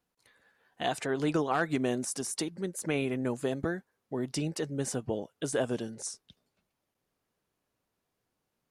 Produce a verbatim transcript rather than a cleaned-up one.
After legal arguments, the statements made in November were deemed admissible as evidence.